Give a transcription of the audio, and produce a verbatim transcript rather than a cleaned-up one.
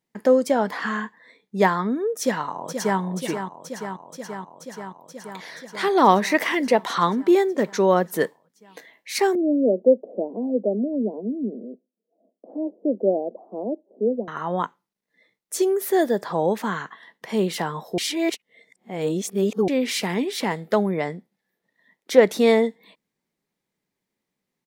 都叫他羊角将军。他老是看着旁边的桌子，上面有个可爱的牧羊女，她是个陶瓷娃娃，金色的头发配上胡须，哎，是闪闪动人。这天